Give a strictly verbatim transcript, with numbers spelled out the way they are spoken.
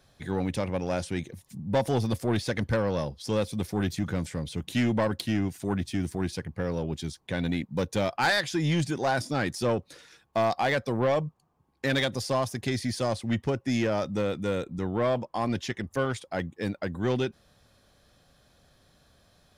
when we talked about it last week. Buffalo's in the forty-second parallel, so that's where the forty-two comes from. So Q, barbecue, forty-two, the forty-second parallel, which is kind of neat. But uh, I actually used it last night. So uh, I got the rub and I got the sauce, the K C sauce. We put the uh, the the the rub on the chicken first. I and I grilled it.